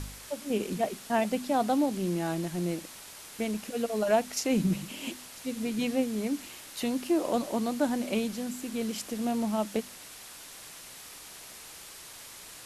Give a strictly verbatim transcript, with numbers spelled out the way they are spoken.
Tabii ya içerideki adam olayım yani hani beni köle olarak şey mi içeri bir gireyim. Çünkü on- ona da hani agency geliştirme muhabbet